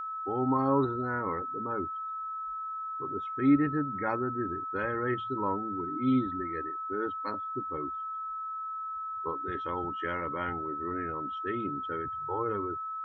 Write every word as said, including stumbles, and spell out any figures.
four miles an hour at the most, but the speed it had gathered as it fair raced along would easily get it first past the post. But this old char a banc was running on steam, so its boiler was